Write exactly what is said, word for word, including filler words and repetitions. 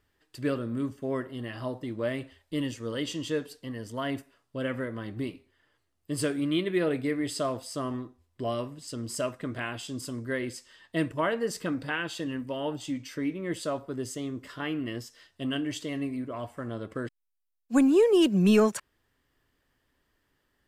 to be able to move forward in a healthy way in his relationships, in his life, whatever it might be. And so you need to be able to give yourself some love, some self-compassion, some grace. And part of this compassion involves you treating yourself with the same kindness and understanding that you'd offer another person. When you need meal time.